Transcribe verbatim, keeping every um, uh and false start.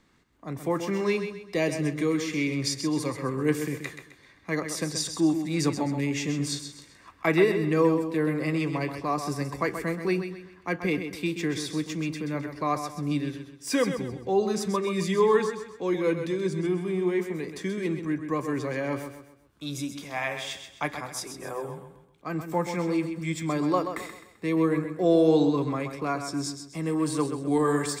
Unfortunately, Dad's negotiating skills are horrific. I got sent to school for these abominations. I didn't know if they're in any of my classes, and quite frankly, I'd pay a teacher to switch me to another class if needed. Simple. All this money is yours. All you gotta do is move me away from the two inbred brothers I have. Easy cash. I can't say no. Unfortunately, due to my luck, they were in all of my classes, and it was the worst